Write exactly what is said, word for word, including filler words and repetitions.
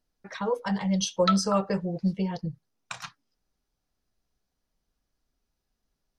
Verkauf an einen Sponsor behoben werden.